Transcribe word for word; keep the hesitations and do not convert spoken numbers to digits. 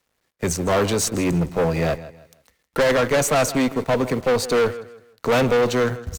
his largest lead in the poll yet. Greg, our guest last week, Republican pollster Glenn Bolger,